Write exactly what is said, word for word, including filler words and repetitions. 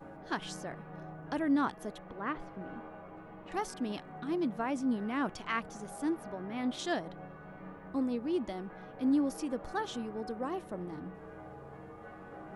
Hush, sir. Utter not such blasphemy. Trust me, I'm advising you now to act as a sensible man should. Only read them, and you will see the pleasure you will derive from them.